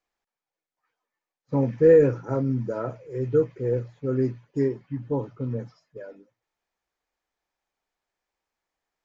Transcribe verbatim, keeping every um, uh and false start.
Son père Hamda est docker sur les quais du port commercial.